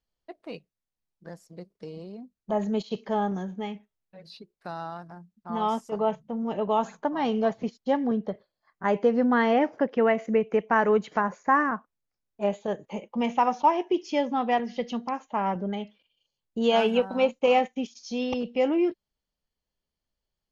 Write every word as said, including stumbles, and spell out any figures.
B T, do S B T, Das mexicanas, né? mexicana. Nossa, eu Nossa, gosto, mu- eu gosto muito bom. também, eu assistia muita. Aí teve uma época que o S B T parou de passar, essa, começava só a repetir as novelas que já tinham passado, né? E aí eu Aham. comecei a assistir pelo YouTube,